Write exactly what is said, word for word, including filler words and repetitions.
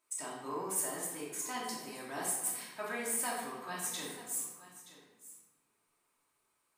Istanbul says the extent of the arrests have raised several questions.